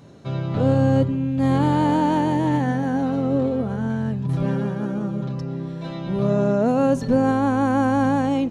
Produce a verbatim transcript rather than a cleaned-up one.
But now I'm found, was blind.